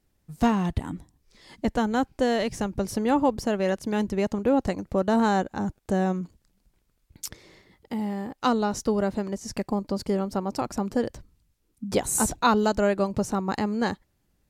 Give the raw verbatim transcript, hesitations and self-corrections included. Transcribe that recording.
världen. Ett annat eh, exempel som jag har observerat, som jag inte vet om du har tänkt på, det här att eh, eh, alla stora feministiska konton skriver om samma sak samtidigt. Yes. Att alla drar igång på samma ämne.